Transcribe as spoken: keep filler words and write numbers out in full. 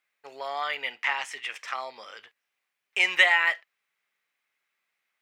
line and passage of Talmud, in that